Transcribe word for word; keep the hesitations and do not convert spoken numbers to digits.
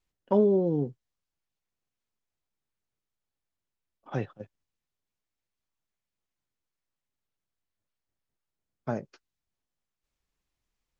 おー、はいはい。はい。